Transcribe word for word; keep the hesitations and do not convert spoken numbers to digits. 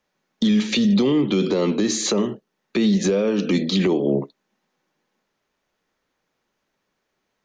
Il fit don de d'un dessin paysages de Guillaureau.